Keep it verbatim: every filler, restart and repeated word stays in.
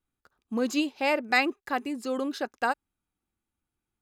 म्हजीं हेर बँक खातीं जोडूंक शकता?